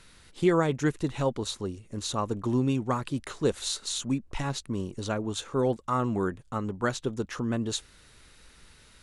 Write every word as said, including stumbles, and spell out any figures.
Here I drifted helplessly and saw the gloomy rocky cliffs sweep past me as I was hurled onward on the breast of the tremendous